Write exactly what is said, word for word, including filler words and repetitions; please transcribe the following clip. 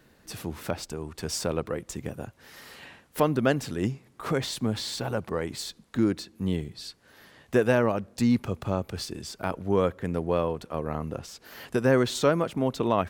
It's a full festival to celebrate together. Fundamentally, Christmas celebrates good news, that there are deeper purposes at work in the world around us, that there is so much more to life